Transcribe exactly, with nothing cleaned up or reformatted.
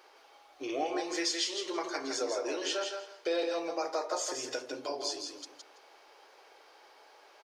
Um homem vestindo uma camisa laranja pega uma batata frita com pauzinho.